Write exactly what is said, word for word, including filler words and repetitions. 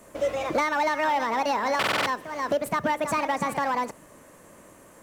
Lama, we love Roy, man. Over there, we love, we love. People stop work with China Brush and Stonewall.